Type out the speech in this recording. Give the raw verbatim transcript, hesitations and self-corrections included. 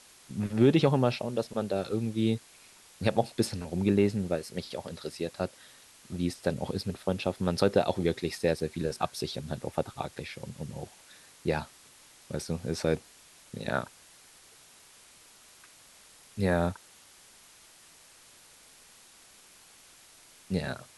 würde ich auch immer schauen, dass man da irgendwie ich habe auch 'n bisschen rumgelesen, weil es mich auch interessiert hat, wie es dann auch ist mit Freundschaften. Man sollte auch wirklich sehr, sehr vieles absichern, halt auch vertraglich schon und auch ja, weißt du, ist halt ja. Ja. Ja.